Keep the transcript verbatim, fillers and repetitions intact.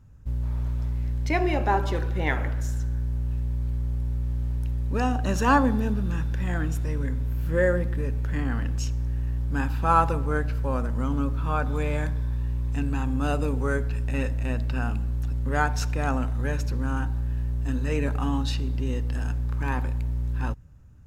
Tell me about your parents. Well, as I remember my parents, they were very good parents. My father worked for the Roanoke Hardware, and my mother worked at, at um, Rathskeller Restaurant, and later on she did uh, private